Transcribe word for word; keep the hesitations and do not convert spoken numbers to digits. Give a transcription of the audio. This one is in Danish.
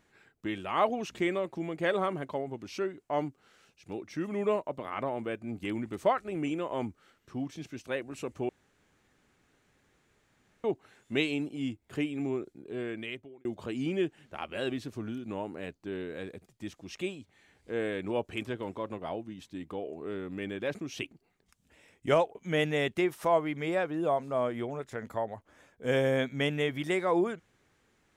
Belarus kender, kunne man kalde ham. Han kommer på besøg om små tyve minutter og beretter om, hvad den jævne befolkning mener om Putins bestræbelser på med ind i krigen mod øh, naboen i Ukraine. Der har været visse forlydende om, at, øh, at det skulle ske. Øh, nu har Pentagon godt nok afvist det i går, øh, men øh, lad os nu se. Jo, men øh, det får vi mere at vide om, når Jonathan kommer. Øh, men øh, vi lægger ud